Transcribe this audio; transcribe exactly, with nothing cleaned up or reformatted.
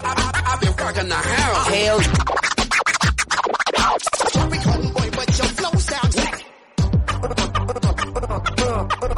I've been rocking the house. Hell. Sorry, boy, but your flow sounds